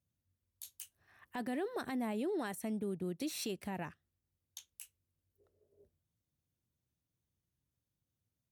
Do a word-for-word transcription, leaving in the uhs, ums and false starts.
A garinmu ana yin wasan dodo duk shekara.